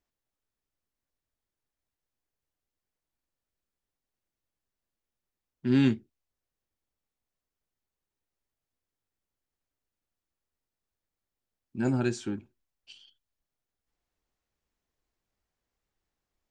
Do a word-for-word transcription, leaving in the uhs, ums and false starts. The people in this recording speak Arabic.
امم. يا نهار اسود.